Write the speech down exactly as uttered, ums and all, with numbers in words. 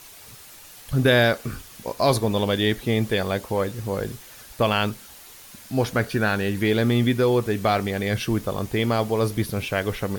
De azt gondolom egyébként tényleg, hogy, hogy talán most megcsinálni egy véleményvideót, egy bármilyen ilyen súlytalan témából, az biztonságosabb,